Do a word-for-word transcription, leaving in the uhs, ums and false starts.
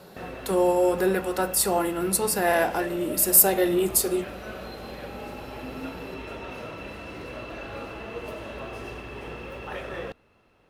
delle votazioni, non so se, se sai che all'inizio di